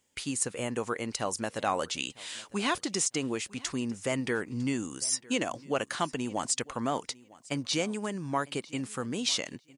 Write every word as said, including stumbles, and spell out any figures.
piece of Andover Intel's methodology. We have to distinguish between vendor news, you know, what a company wants to promote, and genuine market information,